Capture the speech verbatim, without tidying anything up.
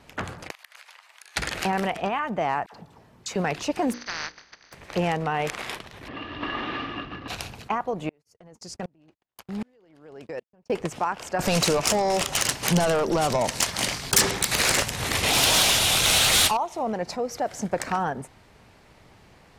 And I'm going to add that to my chicken stock and my apple juice, and it's just going to be really, really good. I'm going to take this box stuffing to a whole another level. Also, I'm going to toast up some pecans.